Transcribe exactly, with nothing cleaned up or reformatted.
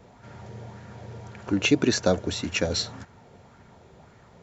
включи приставку сейчас